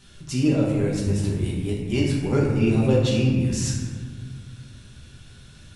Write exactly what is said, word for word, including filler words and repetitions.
idea of yours, Mister Idiot, is worthy of a genius.